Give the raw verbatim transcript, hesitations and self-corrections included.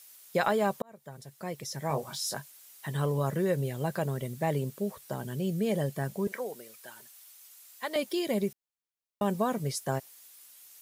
ja ajaa partaansa kaikessa rauhassa. Hän haluaa ryömiä lakanoiden väliin puhtaana niin mieleltään kuin ruumiltaan. Hän ei kiirehdi, vaan varmistaa,